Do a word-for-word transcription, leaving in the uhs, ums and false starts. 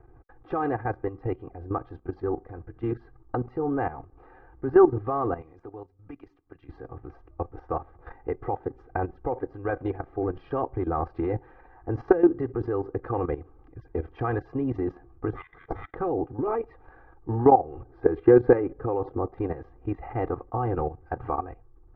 China has been taking as much as Brazil can produce until now. Brazil's Vale is the world's biggest producer of the, of the stuff. It profits and its profits and revenue have fallen sharply last year, and so did Brazil's economy. If China sneezes, Brazil is cold, right? Wrong, says Jose Carlos Martinez. He's head of iron ore at Vale.